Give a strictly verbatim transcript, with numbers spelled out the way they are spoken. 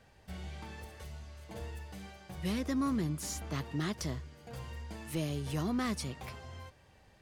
We're the moments that matter. We're your magic.